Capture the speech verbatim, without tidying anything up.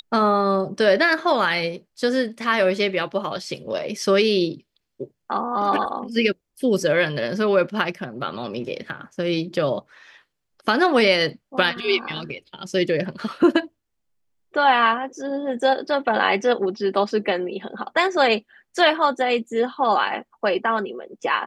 嗯，对，但后来就是他有一些比较不好的行为，所以他哦，是一个负责任的人，所以我也不太可能把猫咪给他，所以就反正我也本来就也没有哇，给他，所以就也很好。对啊，就是这这本来这五只都是跟你很好，但所以最后这一只后来回到你们家，